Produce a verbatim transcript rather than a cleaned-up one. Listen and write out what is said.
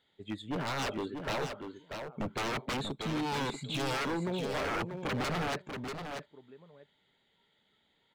desviados e tal, e tal. Então eu penso que esse dinheiro não é o problema, não é problema, não é problema, não é